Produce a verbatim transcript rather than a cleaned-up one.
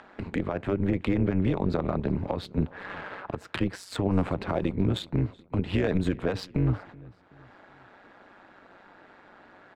Wie weit würden wir gehen, wenn wir unser Land im Osten als Kriegszone verteidigen müssten und hier im Südwesten